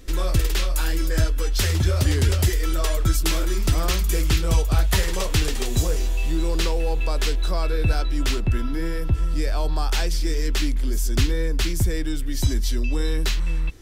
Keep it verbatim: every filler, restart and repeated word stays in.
I ain't never change up. Yeah. Getting all this money, huh? Yeah, you know I came up, nigga. Wait, you don't know about the car that I be whipping in. Yeah, all my ice, yeah, it be glistening. These haters be snitching when